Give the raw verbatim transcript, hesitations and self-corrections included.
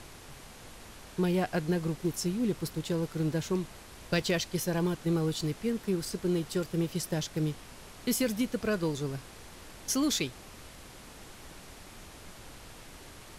Моя одногруппница Юля постучала карандашом по чашке с ароматной молочной пенкой, усыпанной тертыми фисташками, и сердито продолжила. «Слушай,